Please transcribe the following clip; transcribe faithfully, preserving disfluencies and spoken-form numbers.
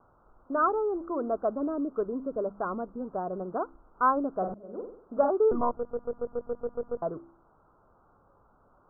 నారాయణ్కు ఉన్న కథనాన్ని కుదించగల సామర్థ్యం కారణంగా ఆయన కథను గైడీ